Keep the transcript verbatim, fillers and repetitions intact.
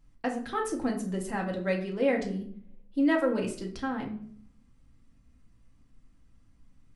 As a consequence of this habit of regularity, he never wasted time.